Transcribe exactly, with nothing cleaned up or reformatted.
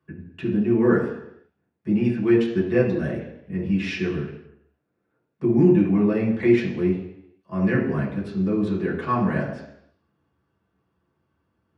to the new earth, beneath which the dead lay, and he shivered. The wounded were laying patiently on their blankets and those of their comrades.